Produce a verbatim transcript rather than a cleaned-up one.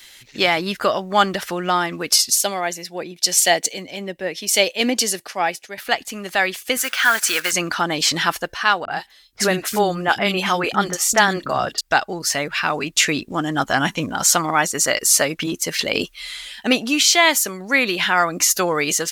Yeah, you've got a wonderful line which summarizes what you've just said in, in the book. You say, images of Christ reflecting the very physicality of his incarnation have the power to inform not only how we understand God, but also how we treat one another. And I think that summarizes it so beautifully. I mean, you share some really harrowing stories of